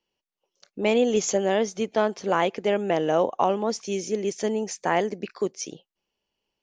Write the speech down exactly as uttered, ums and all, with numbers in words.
Many listeners did not like their mellow, almost easy listening style be cutesy.